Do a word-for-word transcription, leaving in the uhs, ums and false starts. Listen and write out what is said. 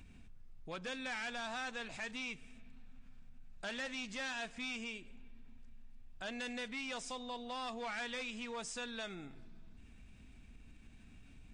ودل على هذا الحديث الذي جاء فيه أن النبي صلى الله عليه وسلم